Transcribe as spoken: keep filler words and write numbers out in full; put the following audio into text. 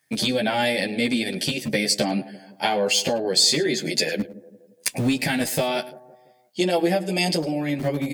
you and I, and maybe even Keith, based on our Star Wars series we did, we kind of thought, you know, we have The Mandalorian probably